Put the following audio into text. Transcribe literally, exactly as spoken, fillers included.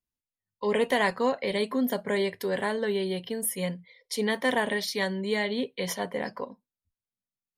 Horretarako, eraikuntza-proiektu erraldoiei ekin zien, txinatar harresi handiari esaterako.